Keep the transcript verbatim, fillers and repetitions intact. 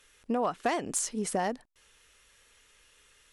"No offense," he said.